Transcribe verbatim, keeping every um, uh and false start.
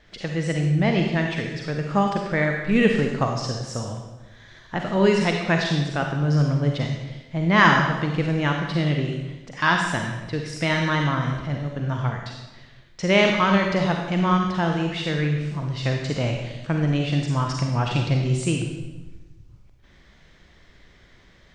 of visiting many countries where the call to prayer beautifully calls to the soul. I've always had questions about the Muslim religion, and now have been given the opportunity to ask them to expand my mind and open the heart. Today I'm honored to have Imam Talib Sharif on the show today from the Nation's Mosque in Washington, D C